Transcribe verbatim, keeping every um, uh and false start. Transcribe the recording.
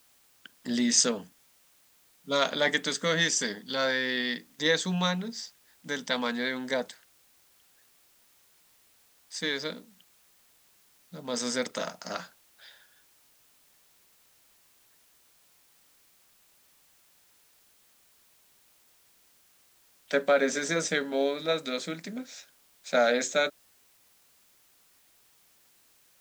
Listo. La, la que tú escogiste, la de diez humanos del tamaño de un gato. Sí, esa, la más acertada. Ah, ¿te parece si hacemos las dos últimas? O sea, esta